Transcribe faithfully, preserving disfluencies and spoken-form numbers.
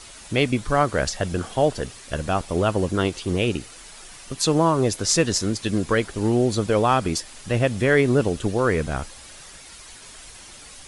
Maybe progress had been halted at about the level of nineteen eighty. But so long as the citizens didn't break the rules of their lobbies, they had very little to worry about.